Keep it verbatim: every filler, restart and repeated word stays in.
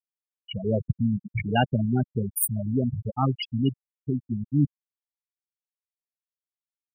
שהיה תחילת העונה של הישראלי המפואר שתמיד כל תנגית